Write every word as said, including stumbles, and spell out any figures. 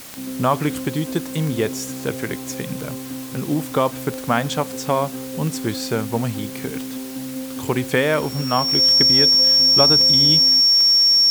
Nachglück bedeutet, im Jetzt die Erfüllung zu finden. Eine Aufgabe für die Gemeinschaft zu haben und zu wissen, wo man hingehört. Die Koryphäen auf dem Nachglückgebiet laden ein,